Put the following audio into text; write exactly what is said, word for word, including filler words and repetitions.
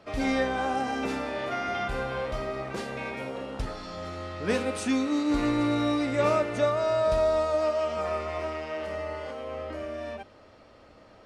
Yeah. Lead me to your door.